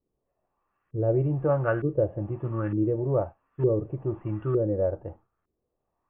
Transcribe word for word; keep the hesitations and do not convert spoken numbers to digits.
Labirintoan galduta sentitu nuen nire burua zu aurkitu zintudanera arte.